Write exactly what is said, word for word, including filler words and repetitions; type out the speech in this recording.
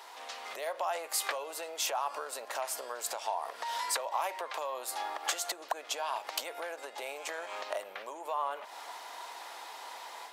thereby exposing shoppers and customers to harm. So I propose just do a good job, get rid of the danger, and move on